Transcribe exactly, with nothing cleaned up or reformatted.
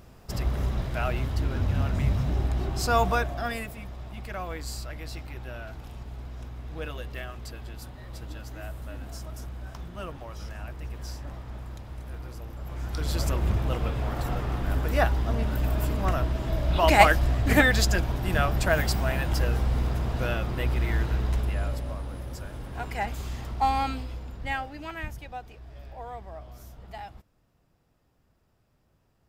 value to it, you know what I mean? So, but I mean, if you you could always, I guess you could uh, whittle it down to just to just that, but it's, it's a little more than that. I think it's there's a there's just a little bit more to it than that. But yeah, I mean, if you want to ballpark, okay. If you're just to you know try to explain it to the naked ear, then yeah, that's probably what I'd say. Okay. Um. Now we want to ask you about the Ouroboros. That